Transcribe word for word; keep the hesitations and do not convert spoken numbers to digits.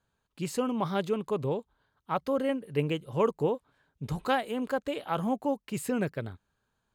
ᱠᱤᱥᱟᱹᱬ ᱢᱟᱦᱟᱡᱚᱱ ᱠᱚᱫᱚ ᱟᱛᱳ ᱨᱮᱱ ᱨᱮᱸᱜᱮᱡ ᱦᱚᱲ ᱠᱚ ᱫᱷᱳᱠᱟ ᱮᱢ ᱠᱟᱛᱮ ᱟᱨᱦᱚᱸ ᱠᱚ ᱠᱤᱥᱟᱹᱬ ᱟᱠᱟᱱᱟ ᱾